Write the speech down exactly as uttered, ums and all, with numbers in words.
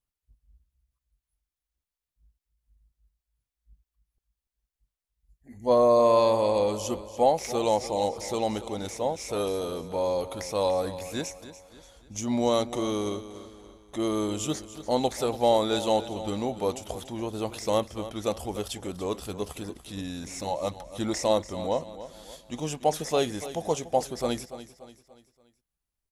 Bah, je pense, selon, selon, selon mes connaissances, euh, bah, que ça existe. Du moins que, que juste en observant les gens autour de nous, bah, tu trouves toujours des gens qui sont un peu plus introvertis que d'autres et d'autres qui, qui sont un- qui le sont un peu moins. Du coup, je pense que ça existe. Pourquoi tu penses que ça n'existe pas?